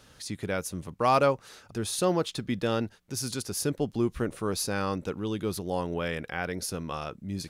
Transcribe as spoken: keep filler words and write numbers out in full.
So you could add some vibrato. There's so much to be done. This is just a simple blueprint for a sound that really goes a long way in adding some uh, music